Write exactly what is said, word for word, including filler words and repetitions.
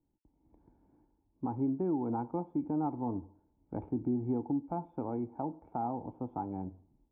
Mae hi'n byw yn agos i Gaernarfon, felly bydd hi o gwmpas rhoi help llaw os oes angen.